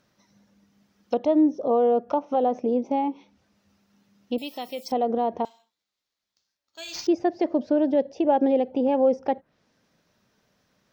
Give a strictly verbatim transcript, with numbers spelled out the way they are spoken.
Buttons और कफ वाला sleeves है, ये भी काफ़ी अच्छा लग रहा था। इसकी सबसे खूबसूरत जो अच्छी बात मुझे लगती है वो इसका